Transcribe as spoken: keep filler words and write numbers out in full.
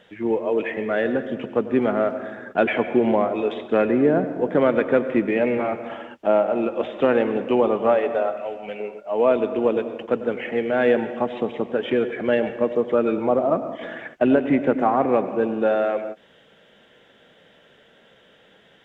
أو الحماية التي تقدمها الحكومة الأسترالية. وكما ذكرت بأن أستراليا من الدول الرائدة أو من أوائل الدول التي تقدم حماية مخصصة، تأشيرة حماية مخصصة للمرأة التي تتعرض لل